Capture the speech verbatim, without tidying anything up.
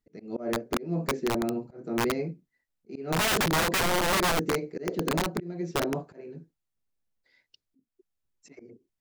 Tengo varios primos que se llaman Oscar también. Y no sé, supongo que no, no, no, tiene- de hecho tengo una prima que se llama Oscarina. Sí.